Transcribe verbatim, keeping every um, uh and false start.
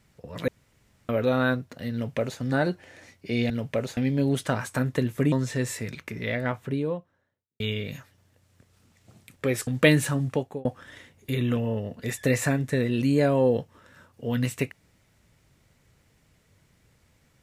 La verdad, en lo personal, eh, en lo personal, a mí me gusta bastante el frío. Entonces, el que haga frío, eh, pues compensa un poco eh, lo estresante del día o, o en este